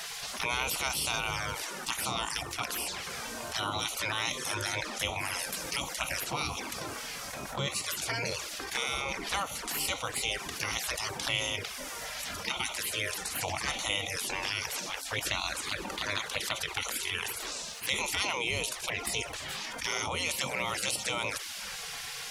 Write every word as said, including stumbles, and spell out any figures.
And then it's gonna set um, accelerated touch or left and right, and then they want to go touch as well. Which is kind of, um, they're super cheap. I think I paid, I like to see it, for what I paid is not like retail, it's like, I think I paid fifty bucks here. So you can find them used pretty cheap. Uh, we used to when we were just doing